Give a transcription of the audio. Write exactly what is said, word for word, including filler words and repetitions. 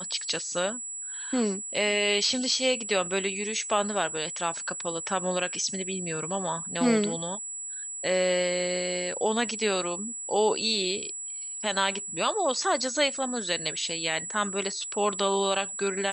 açıkçası. Hı. Ee, şimdi şeye gidiyorum, böyle yürüyüş bandı var, böyle etrafı kapalı, tam olarak ismini bilmiyorum ama ne Hı. olduğunu. Ee, ona gidiyorum. O iyi. Fena gitmiyor ama o sadece zayıflama üzerine bir şey yani. Tam böyle spor dalı olarak görülen